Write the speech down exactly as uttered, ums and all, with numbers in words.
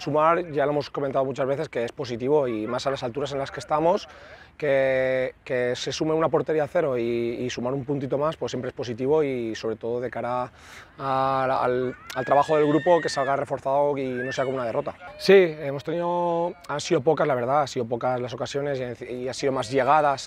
Sumar, ya lo hemos comentado muchas veces, que es positivo y más a las alturas en las que estamos, que, que se sume una portería a cero y, y sumar un puntito más, pues siempre es positivo y sobre todo de cara a, a, al, al trabajo del grupo, que salga reforzado y no sea como una derrota. Sí, hemos tenido, han sido pocas la verdad, han sido pocas las ocasiones y, y han sido más llegadas